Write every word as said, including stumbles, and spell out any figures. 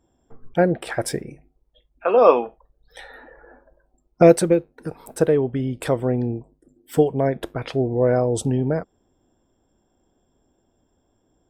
And Catty. Hello. Uh, to today we'll be covering Fortnite Battle Royale's new map.